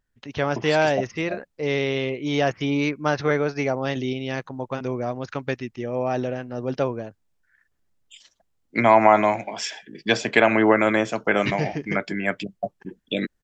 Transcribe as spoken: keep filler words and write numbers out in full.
¿Qué más te Uf, es iba que a está decir? Eh, y así más juegos, digamos, en línea, como cuando jugábamos competitivo Valorant, ¿no has vuelto a jugar? No, mano, o sea, yo sé que era muy bueno en eso, pero no, no tenía tiempo.